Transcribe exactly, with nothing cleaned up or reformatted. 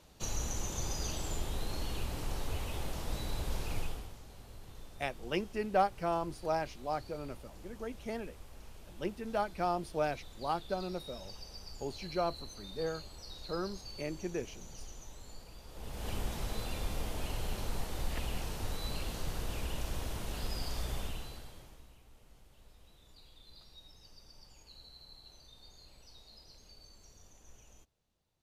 At linkedin.com slash LockedOnNFL. Get a great candidate at linkedin.com slash LockedOnNFL. Post your job for free there. Terms and conditions.